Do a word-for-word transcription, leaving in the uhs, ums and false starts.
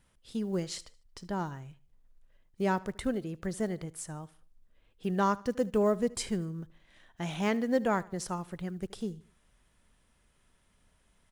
He wished to die. The opportunity presented itself. He knocked at the door of the tomb. A hand in the darkness offered him the key.